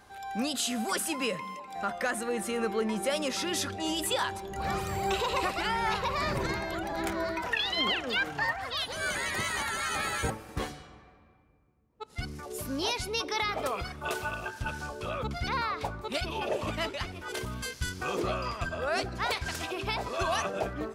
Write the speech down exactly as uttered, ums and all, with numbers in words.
Ничего себе! Оказывается, инопланетяне шишек не едят. Снежный городок.